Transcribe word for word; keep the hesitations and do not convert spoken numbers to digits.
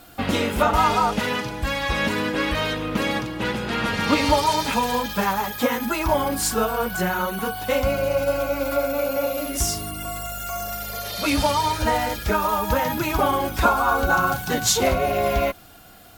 Give up. We won't hold back and we won't slow down the pace. We won't let go and we won't call off the chase.